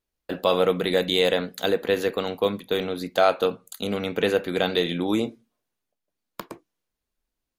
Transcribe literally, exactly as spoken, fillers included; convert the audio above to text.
Il povero brigadiere, alle prese con un compito inusitato, in un'impresa più grande di lui?